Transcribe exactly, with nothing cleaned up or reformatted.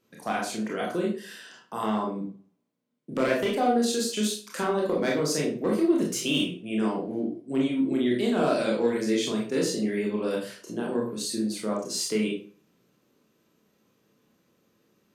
the classroom directly. Um, but I think um, it's just, just kind of like what Megan was saying, working with a team. You know, when, you, when you're in an organization like this and you're able to, to network with students throughout the state,